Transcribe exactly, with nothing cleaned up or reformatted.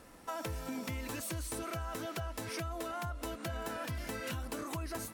белгісіз сұрағы да жауабы да тағдыр ғой жас